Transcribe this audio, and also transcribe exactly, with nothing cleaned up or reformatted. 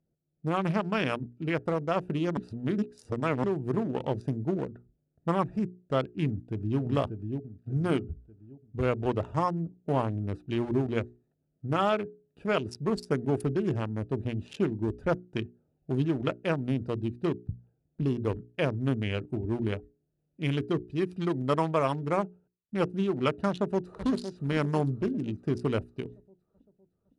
När han är hemma igen letar han därför igenom sin lyxa närvaro av sin gård. Men han hittar inte Viola. Nu börjar både han och Agnes bli oroliga. När kvällsbussen går förbi hemmet omkring tjugo trettio och Viola ännu inte har dykt upp blir de ännu mer oroliga. Enligt uppgift lugnar de varandra med att Viola kanske har fått skjuts med någon bil till Sollefteå.